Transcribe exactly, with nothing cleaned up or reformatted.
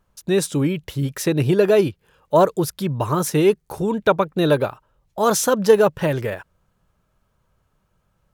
उसने सुई ठीक से नहीं लगाई और उसकी बांह से खून टपकने लगा और सब जगह फैल गया।